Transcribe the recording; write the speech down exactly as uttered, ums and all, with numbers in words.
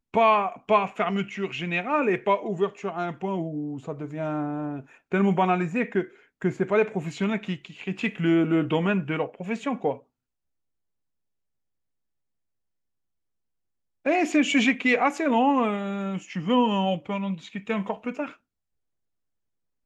Pas, pas fermeture générale et pas ouverture à un point où ça devient tellement banalisé que, que c'est pas les professionnels qui, qui critiquent le, le domaine de leur profession, quoi. Et c'est un sujet qui est assez long. Euh, si tu veux, on peut en discuter encore plus tard.